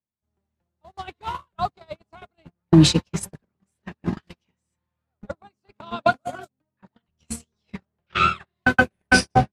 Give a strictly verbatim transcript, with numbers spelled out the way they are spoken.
Oh my God! Okay, it's happening. We should kiss the girls. I want to kiss. Everybody stay calm. I want to kiss you.